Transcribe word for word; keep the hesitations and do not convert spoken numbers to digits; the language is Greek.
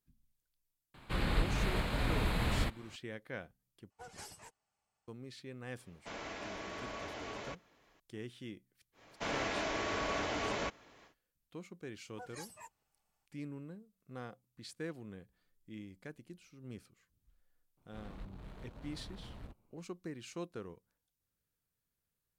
Όσο πιο συγκρουσιακά και κομίσει ένα έθνος και έχει τόσο περισσότερο τείνουν να πιστεύουν οι κάτοικοι τους στους μύθους. Α, επίσης, όσο περισσότερο